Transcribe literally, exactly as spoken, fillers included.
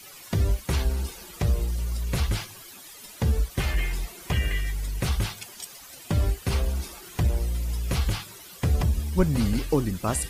วันนี้โอลิมปัส